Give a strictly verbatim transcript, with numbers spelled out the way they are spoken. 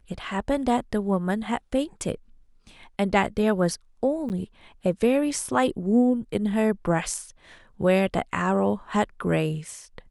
It happened that the woman had fainted, and that there was only a very slight wound in her breast where the arrow had grazed.